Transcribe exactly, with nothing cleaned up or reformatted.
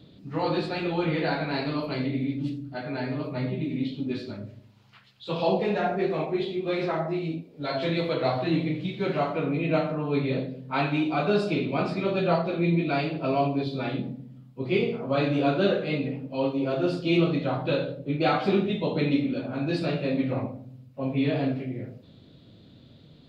Draw this line over here at an angle of ninety degrees to, at an angle of ninety degrees to this line. So how can that be accomplished? You guys have the luxury of a drafter. You can keep your drafter, mini drafter over here, and the other scale, one scale of the drafter will be lying along this line, okay, while the other end or the other scale of the drafter will be absolutely perpendicular, and this line can be drawn from here and from here.